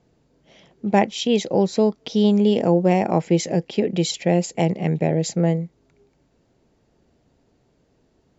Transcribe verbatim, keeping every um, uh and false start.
but she is also keenly aware of his acute distress and embarrassment